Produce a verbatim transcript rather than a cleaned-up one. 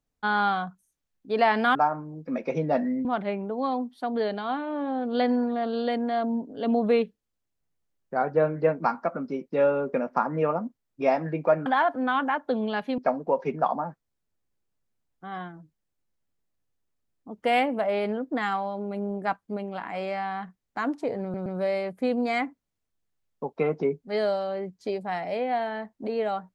À, vậy là nó làm cái mấy cái hình ảnh. hoạt hình đúng không? Xong rồi nó lên lên um, lên movie. Rồi dân dân đẳng cấp đồng chí giờ cái nó phán nhiều lắm, game liên quan Nó đã nó đã từng là phim. trong của phim đó mà. À, ok, vậy lúc nào mình gặp mình lại à, tám chuyện về phim nha. Ok chị. Bây giờ chị phải à, đi rồi.